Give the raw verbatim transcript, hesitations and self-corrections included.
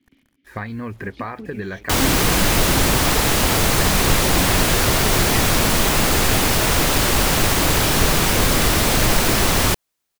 Fa inoltre parte della